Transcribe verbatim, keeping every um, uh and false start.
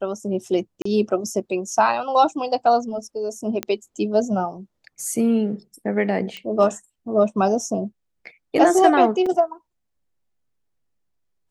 para você refletir, para você pensar. Eu não gosto muito daquelas músicas assim repetitivas, não. Sim, é verdade. Eu gosto, eu gosto mais assim. E Essas nacional? repetitivas é mais